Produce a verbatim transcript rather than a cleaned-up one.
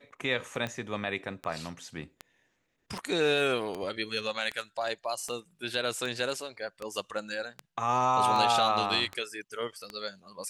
porque é a referência do American Pie, não percebi. Porque a Bíblia do American Pie passa de geração em geração, que é para eles aprenderem. Ah. Eles vão deixando dicas e truques, estás a ver? Nós